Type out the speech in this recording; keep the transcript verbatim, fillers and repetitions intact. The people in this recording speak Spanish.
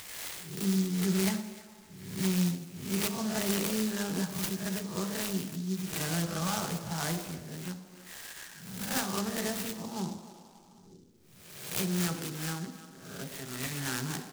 Y mira, me iba a comprar las cositas de cosas y, y ni siquiera lo he probado, estaba diciendo yo. Ahora vamos a meter así como, en mi opinión, se me viene nada mal.